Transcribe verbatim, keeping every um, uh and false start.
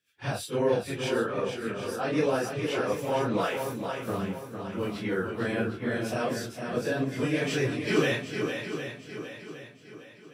pastoral picture of, of idealized picture of farm life from going to your grandparents' house, but then when you actually have to do it, do it, do it, do it.